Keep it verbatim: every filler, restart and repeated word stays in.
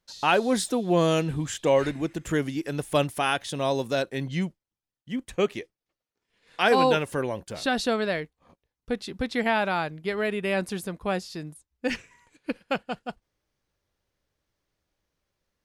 I was the one who started with the trivia and the fun facts and all of that, and you you took it. I haven't oh, done it for a long time. Shush over there. Put your, put your hat on. Get ready to answer some questions.